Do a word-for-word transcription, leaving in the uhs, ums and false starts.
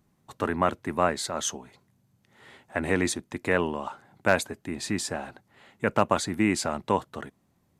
Tohtori Martti Weiss asui. Hän helisytti kelloa, päästettiin sisään ja tapasi viisaan tohtori,